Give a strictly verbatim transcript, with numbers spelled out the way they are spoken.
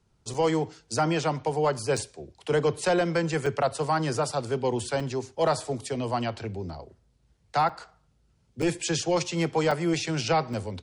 Rozwoju zamierzam powołać zespół, którego celem będzie wypracowanie zasad wyboru sędziów oraz funkcjonowania Trybunału. Tak, by w przyszłości nie pojawiły się żadne wątpliwości.